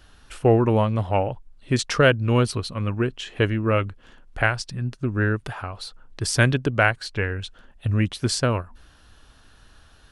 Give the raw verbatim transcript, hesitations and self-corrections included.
forward along the hall, his tread noiseless on the rich, heavy rug, passed into the rear of the house, descended the back stairs, and reached the cellar.